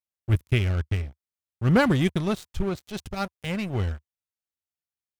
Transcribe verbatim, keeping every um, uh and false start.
with K R K M. Remember, you can listen to us just about anywhere.